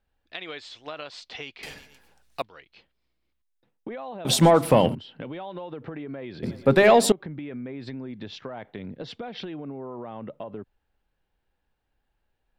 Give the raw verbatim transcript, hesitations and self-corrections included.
Anyways, let us take a break. We all have smartphones, and we all know they're pretty amazing. But they also can be amazingly distracting, especially when we're around other people.